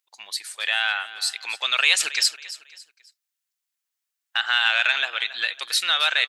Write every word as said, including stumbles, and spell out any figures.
como si fuera, no sé, como cuando rayas el queso. Ajá, agarran las barritas, la- porque es una barra de